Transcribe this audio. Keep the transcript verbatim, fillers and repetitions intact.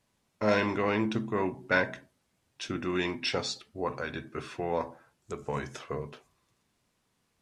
I'm going to go back to doing just what I did before, the boy thought.